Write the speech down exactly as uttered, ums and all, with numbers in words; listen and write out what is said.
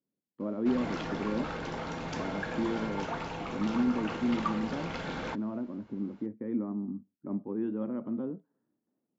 toda la vida que se creó para ser realmente difícil de implementar. Ahora con las tecnologías que hay lo han, lo han podido llevar a la pantalla.